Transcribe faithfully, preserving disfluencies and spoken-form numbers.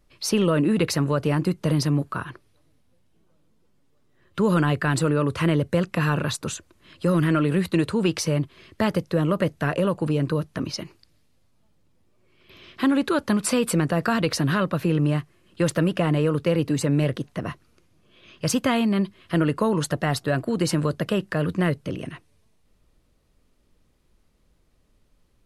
silloin yhdeksänvuotiaan tyttärensä mukaan. Tuohon aikaan se oli ollut hänelle pelkkä harrastus, johon hän oli ryhtynyt huvikseen päätettyään lopettaa elokuvien tuottamisen. Hän oli tuottanut seitsemän tai kahdeksan halpafilmiä, joista mikään ei ollut erityisen merkittävä. Ja sitä ennen hän oli koulusta päästyään kuutisen vuotta keikkailut näyttelijänä.